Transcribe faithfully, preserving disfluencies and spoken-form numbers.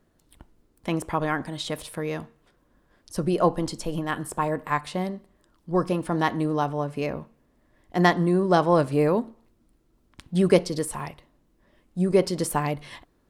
things probably aren't going to shift for you. So be open to taking that inspired action, working from that new level of you. And that new level of you, you get to decide. You get to decide.